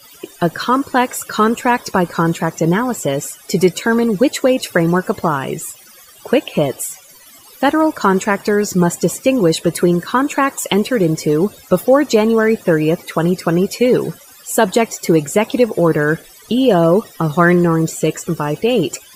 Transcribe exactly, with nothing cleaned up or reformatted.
a complex contract-by-contract analysis to determine which wage framework applies. Quick hits. Federal contractors must distinguish between contracts entered into before January thirtieth, twenty twenty-two, subject to Executive Order E O one oh nine six five eight,